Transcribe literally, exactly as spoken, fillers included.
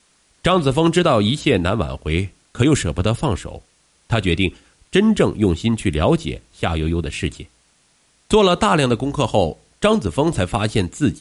张子枫知道一切难挽回，可又舍不得放手，他决定真正用心去了解夏悠悠的世界。做了大量的功课后，张子枫才发现自己